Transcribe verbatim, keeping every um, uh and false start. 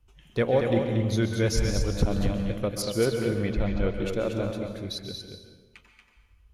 Der Ort liegt im Südwesten der Bretagne, etwa zwölf Kilometer nördlich der Atlantikküste.